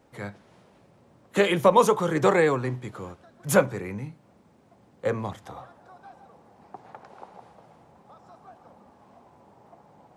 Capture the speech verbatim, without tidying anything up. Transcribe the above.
che il famoso corridore olimpico Zamperini è morto.